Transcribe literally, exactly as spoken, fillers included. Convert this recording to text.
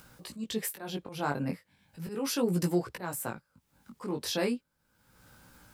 Ochotniczych Straży Pożarnych wyruszył w dwóch trasach. Krótszej